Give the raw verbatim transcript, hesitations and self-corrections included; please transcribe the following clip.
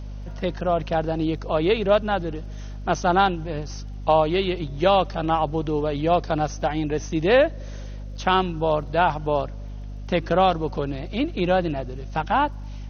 تکرار کردن یک آیه ایراد نداره. مثلا به آیه ایاک نعبد و ایاک نستعین رسیده چند بار ده بار تکرار بکنه، این ایرادی نداره. فقط